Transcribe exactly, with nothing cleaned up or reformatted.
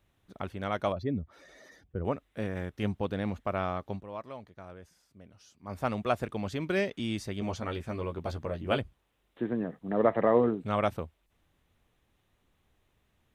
al final acaba siendo. Pero bueno, eh, tiempo tenemos para comprobarlo, aunque cada vez menos. Manzano, un placer como siempre y seguimos analizando lo que pase por allí, ¿vale? Sí, señor. Un abrazo, Raúl. Un abrazo.